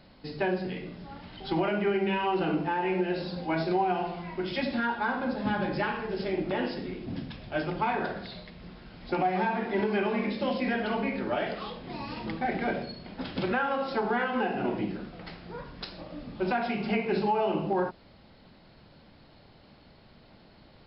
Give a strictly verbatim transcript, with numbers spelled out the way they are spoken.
This density. So what I'm doing now is I'm adding this Wesson oil, which just ha happens to have exactly the same density as the Pyrex. So if I have it in the middle, you can still see that middle beaker, right? Okay, good. But now let's surround that middle beaker. Let's actually take this oil and pour it